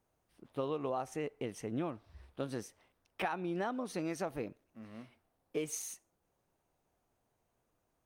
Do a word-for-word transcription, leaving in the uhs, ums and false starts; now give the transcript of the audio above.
todo lo hace el Señor. Entonces, caminamos en esa fe. Uh-huh. Es